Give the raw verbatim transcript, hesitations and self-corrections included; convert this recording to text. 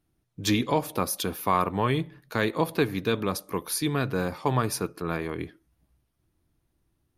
Ĝi oftas ĉe farmoj kaj ofte videblas proksime de homaj setlejoj.